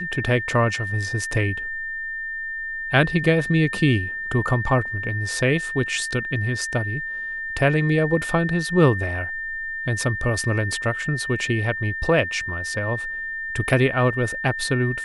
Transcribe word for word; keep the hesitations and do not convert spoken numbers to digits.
to take charge of his estate. And he gave me a key to a compartment in the safe which stood in his study, telling me I would find his will there, and some personal instructions which he had me pledge myself to carry out with absolute